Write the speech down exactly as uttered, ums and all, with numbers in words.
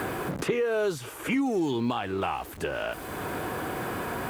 Tears fuel my laughter.